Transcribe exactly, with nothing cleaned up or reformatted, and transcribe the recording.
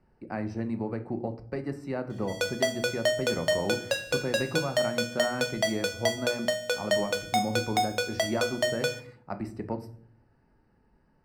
Aj ženy vo veku od päťdesiat do sedemdesiatpäť rokov. Toto je veková hranica, keď je vhodné, alebo až by sme mohli povedať žiaduce, aby ste pod